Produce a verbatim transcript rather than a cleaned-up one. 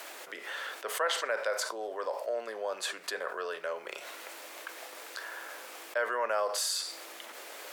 The freshmen at that school were the only ones who didn't really know me. Everyone else